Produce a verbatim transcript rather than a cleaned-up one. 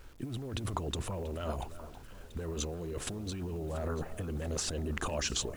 It was more difficult to follow now. There was only a flimsy little ladder, and the men ascended cautiously.